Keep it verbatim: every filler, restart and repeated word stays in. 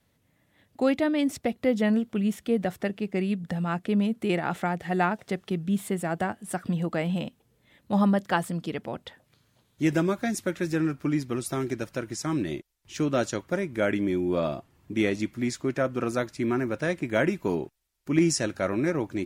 कोयटा में inspector general police के दफ्तर के करीब धमाके में तेरह अफराद हलाक जबकि बीस से ज्यादा जख्मी हो गए हैं। मोहम्मद कासिम की रिपोर्ट। ये धमाका इंस्पेक्टर जनरल पुलिस बलूचिस्तान के दफ्तर के सामने शोदा चौक पर एक गाड़ी में हुआ। डीआईजी पुलिस कोयटा अब्दुल रजाक चीमा ने बताया कि गाड़ी को पुलिस एहलकारों ने रोकने